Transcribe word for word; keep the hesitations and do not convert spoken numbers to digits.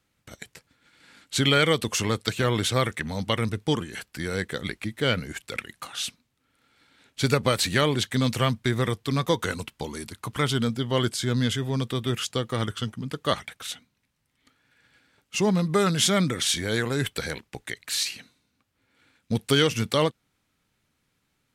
päitä. Sillä erotuksella, että Hjallis Harkimo on parempi purjehtija eikä likikään yhtä rikas. Sitä paitsi Hjalliskin on Trumpiin verrattuna kokenut poliitikko, presidentin valitsijamies jo vuonna tuhatyhdeksänsataakahdeksankymmentäkahdeksan. Suomen Bernie Sandersia ei ole yhtä helppo keksiä. Mutta jos nyt alkaa